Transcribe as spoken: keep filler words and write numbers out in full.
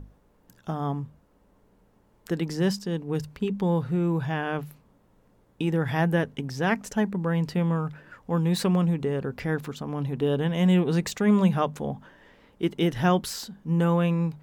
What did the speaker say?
um, that existed with people who have either had that exact type of brain tumor or knew someone who did or cared for someone who did. And, and it was extremely helpful. It, it helps knowing